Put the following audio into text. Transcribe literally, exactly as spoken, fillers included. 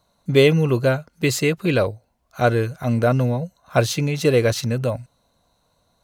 बे मुलुगआ बेसे फैलाव आरो आं दा न'आव हारसिङै जिरायगासिनो दं।